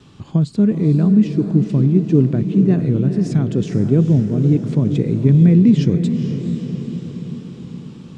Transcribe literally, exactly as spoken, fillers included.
خواستار اعلام شکوفایی جلبکی در ایالت ساوت استرالیا به عنوان یک فاجعه ملی شد.